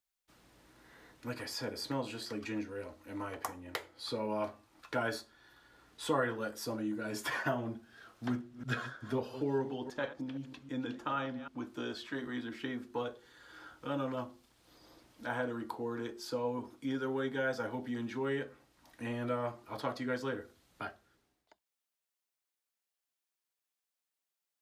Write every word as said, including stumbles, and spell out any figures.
Like I said, it smells just like ginger ale, in my opinion. So, uh, guys, sorry to let some of you guys down with the, the horrible technique in the time with the straight razor shave, but I don't know. I had to record it. So, either way, guys, I hope you enjoy it, and uh, I'll talk to you guys later.